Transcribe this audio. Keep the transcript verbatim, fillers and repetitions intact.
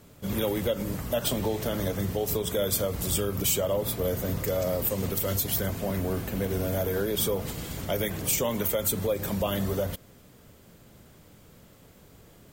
You know, we've gotten excellent goaltending. I think both those guys have deserved the shutouts, but I think uh, from a defensive standpoint, we're committed in that area. So I think strong defensive play combined with excellent